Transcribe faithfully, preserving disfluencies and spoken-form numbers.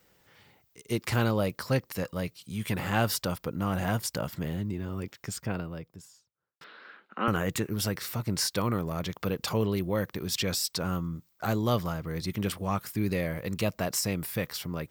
it kind of like clicked that like you can have stuff but not have stuff, man. You know, like it's kind of like this. I don't know. It, it was like fucking stoner logic, but it totally worked. It was just, um, I love libraries. You can just walk through there and get that same fix from like